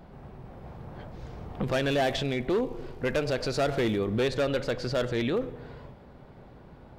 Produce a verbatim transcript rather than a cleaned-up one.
And finally, action need to return success or failure. Based on that success or failure,